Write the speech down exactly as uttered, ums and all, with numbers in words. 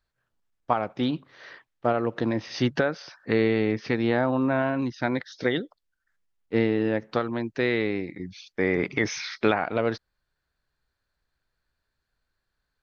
para ti, para lo que necesitas, eh, sería una Nissan X-Trail. Eh, actualmente este, es la, la versión